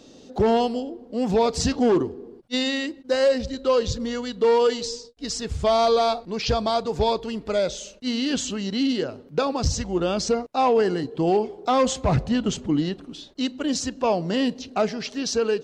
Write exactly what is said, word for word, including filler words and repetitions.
como um voto seguro. E desde dois mil e dois que se fala no chamado voto impresso. E isso iria dar uma segurança ao eleitor, aos partidos políticos e principalmente à Justiça Eleitoral.